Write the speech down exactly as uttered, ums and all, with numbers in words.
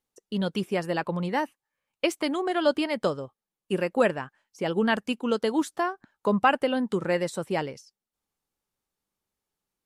y noticias de la comunidad. Este número lo tiene todo. Y recuerda, si algún artículo te gusta, compártelo en tus redes sociales.